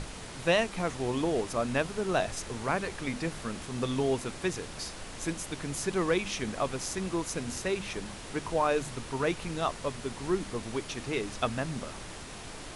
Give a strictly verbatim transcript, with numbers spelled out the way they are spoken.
Their casual laws are nevertheless radically different from the laws of physics, since the consideration of a single sensation requires the breaking up of the group of which it is a member.